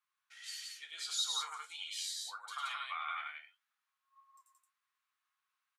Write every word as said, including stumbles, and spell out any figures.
It is a sort of peace or time by.